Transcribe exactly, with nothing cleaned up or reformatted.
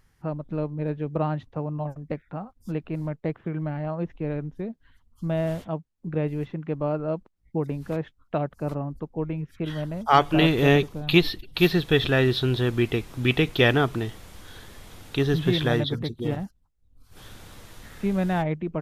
था, मतलब मेरा जो ब्रांच था वो नॉन टेक था, लेकिन मैं टेक फील्ड में आया हूँ इस कारण से मैं अब ग्रेजुएशन के बाद अब कोडिंग का स्टार्ट कर रहा हूँ। तो कोडिंग स्किल मैंने आपने स्टार्ट कर चुका अ, है। किस किस स्पेशलाइजेशन से बीटेक बीटेक किया है ना आपने? किस जी मैंने स्पेशलाइजेशन से बीटेक किया किया है? है। जी मैंने आईआईटी